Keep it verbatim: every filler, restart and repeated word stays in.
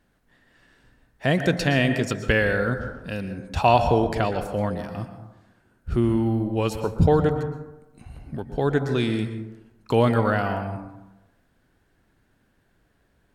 Hank the Tank is a bear in Tahoe, California, who was reported reportedly going around